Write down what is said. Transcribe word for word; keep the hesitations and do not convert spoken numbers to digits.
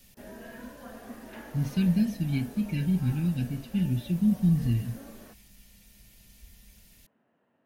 Les soldats soviétiques arrivent alors à détruire le second Panzer.